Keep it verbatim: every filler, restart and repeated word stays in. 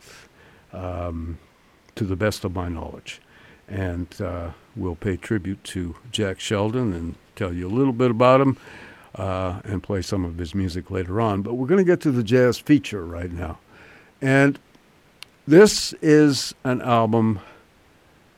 um, to the best of my knowledge. And uh, we'll pay tribute to Jack Sheldon and tell you a little bit about him uh, and play some of his music later on. But we're going to get to the jazz feature right now. And this is an album